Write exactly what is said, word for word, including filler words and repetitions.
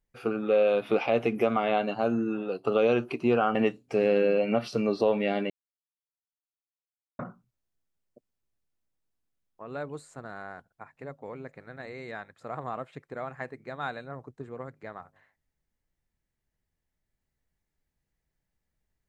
في ال- في حياة الجامعة يعني، هل اتغيرت كتير عن كانت آه، نفس النظام يعني؟ والله بص، انا هحكي لك واقول لك ان انا ايه يعني بصراحه ما اعرفش كتير قوي عن حياه الجامعه، لان انا ما كنتش بروح الجامعه.